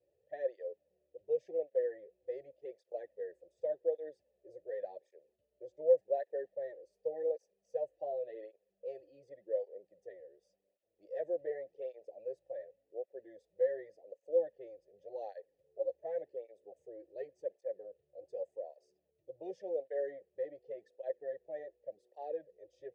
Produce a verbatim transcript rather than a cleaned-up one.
patio, the Bushel and Berry Baby Cakes Blackberry from Stark Brothers is a great option. This dwarf blackberry plant is thornless, self-pollinating, and easy to grow in containers. The ever-bearing canes on this plant will produce berries on the floricanes in July, while the primicanes will fruit late September until frost. The Bushel and Berry Baby Cakes Blackberry plant comes potted and shipped